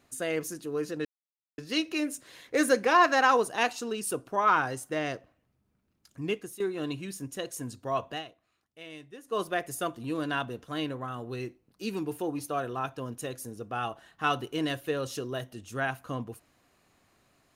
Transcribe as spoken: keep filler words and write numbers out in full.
same situation as Jenkins is a guy that I was actually surprised that Nick Caserio and the Houston Texans brought back. And this goes back to something you and I have been playing around with even before we started Locked On Texans about how the N F L should let the draft come before